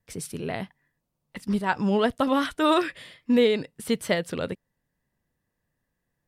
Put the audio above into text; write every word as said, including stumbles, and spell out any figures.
siis silleen, että mitä mulle tapahtuu, niin sit se, että sulla